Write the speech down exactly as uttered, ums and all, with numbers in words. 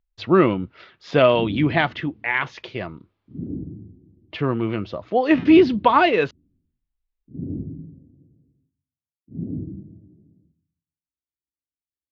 room, so you have to ask him to remove himself. Well, if he's biased,